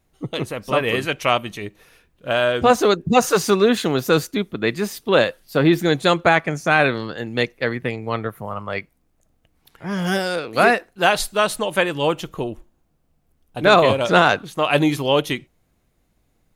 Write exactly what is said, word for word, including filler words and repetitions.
I said, bloody, it is a trapeze. Um, plus, it was, plus the solution was so stupid. They just split. So he's going to jump back inside of him and make everything wonderful. And I'm like, uh, what? Yeah, that's that's not very logical. I don't no, get it. It's not. It's not in his logic.